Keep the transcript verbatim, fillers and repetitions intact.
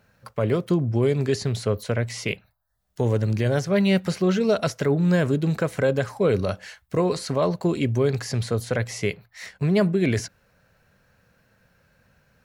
к полету Боинга семьсот сорок семь. Поводом для названия послужила остроумная выдумка Фреда Хойла про свалку и Боинг семьсот сорок семь. У меня были